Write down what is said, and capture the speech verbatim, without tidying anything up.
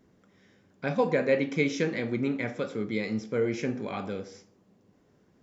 I hope their dedication and winning efforts will be an inspiration to others